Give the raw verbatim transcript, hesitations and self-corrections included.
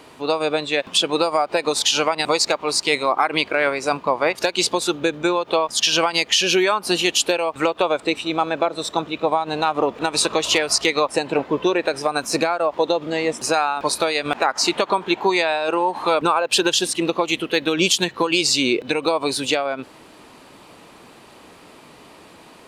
Budowę będzie przebudowa tego skrzyżowania Wojska Polskiego Armii Krajowej Zamkowej w taki sposób, by było to skrzyżowanie krzyżujące się czterowlotowe. W tej chwili mamy bardzo skomplikowany nawrót na wysokości Ełckiego Centrum Kultury, tak zwane Cygaro. Podobny jest za postojem taksi. To komplikuje ruch, no ale przede wszystkim dochodzi tutaj do licznych kolizji drogowych z udziałem